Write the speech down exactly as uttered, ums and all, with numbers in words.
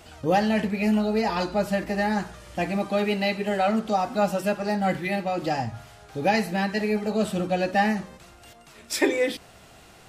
वाल नोटिफिकेशन को भी आल पर सेट कर देना ताकि मैं कोई भी नई वीडियो डालूं तो आपके पास सबसे पहले नोटिफिकेशन पहुंच जाए। तो गाइस बिना देरी के वीडियो को शुरू कर लेते हैं। चलिए